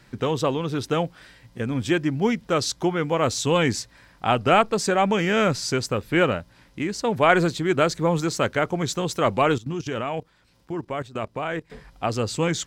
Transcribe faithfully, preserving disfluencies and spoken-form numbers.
Então os alunos estão é, num dia de muitas comemorações. A data será amanhã, sexta-feira, e são várias atividades que vamos destacar como estão os trabalhos no geral por parte da P A I, as ações